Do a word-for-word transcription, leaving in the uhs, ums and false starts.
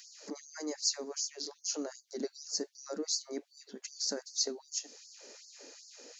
Внимание, все вышеизложенное, делегация Беларуси не будет участвовать в Севоче.